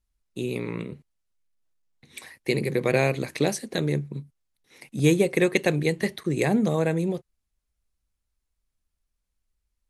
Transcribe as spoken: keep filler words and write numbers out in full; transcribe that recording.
y mm, tiene que preparar las clases también. Po. Y ella creo que también está estudiando ahora mismo.